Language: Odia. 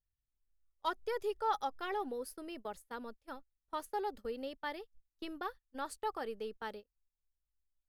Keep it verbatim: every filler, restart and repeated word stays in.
ଅତ୍ୟଧିକ ଅକାଳ ମୌସୁମୀ ବର୍ଷା ମଧ୍ୟ ଫସଲ ଧୋଇ ନେଇପାରେ କିମ୍ବା ନଷ୍ଟ କରିଦେଇପାରେ ।